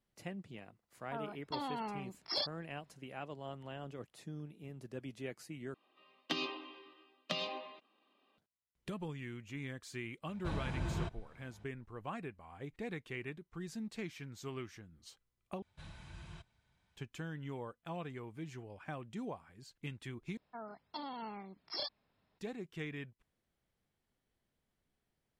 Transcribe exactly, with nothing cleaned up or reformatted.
ten p.m., Friday, oh. April fifteenth. Turn out to the Avalon Lounge or tune in to W G X C. Your W G X C underwriting support has been provided by Dedicated Presentation Solutions. Oh. To turn your audio-visual how-do-eyes into he- oh, and Dedicated